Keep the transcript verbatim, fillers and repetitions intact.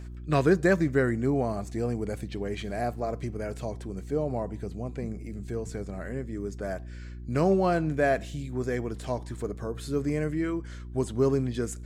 No, there's definitely very nuanced dealing with that situation, as a lot of people that I talked to in the film are, because one thing even Phil says in our interview is that no one that he was able to talk to for the purposes of the interview was willing to just